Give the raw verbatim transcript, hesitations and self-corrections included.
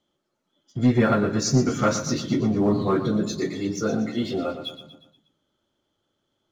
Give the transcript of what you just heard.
Wie wir alle wissen, befasst sich die Union heute mit der Krise in Griechenland.